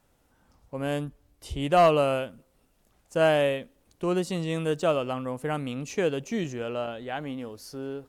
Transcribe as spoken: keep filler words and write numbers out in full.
我们提到了在多德信经的教导当中非常明确地拒绝了亚米纽斯